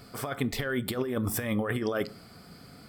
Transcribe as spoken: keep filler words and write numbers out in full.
fucking Terry Gilliam thing where he like